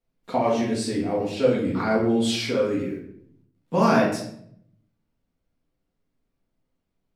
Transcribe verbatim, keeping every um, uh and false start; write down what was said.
cause you to see. I will show you. I will show you. But